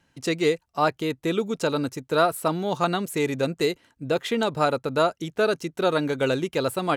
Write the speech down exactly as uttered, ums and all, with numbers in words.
ಈಚೆಗೆ ಆಕೆ ತೆಲುಗು ಚಲನಚಿತ್ರ ಸಮ್ಮೋಹನಂ ಸೇರಿದಂತೆ ದಕ್ಷಿಣ ಭಾರತದ ಇತರ ಚಿತ್ರರಂಗಗಳಲ್ಲಿ ಕೆಲಸ ಮಾಡಿದ್ದಾರೆ.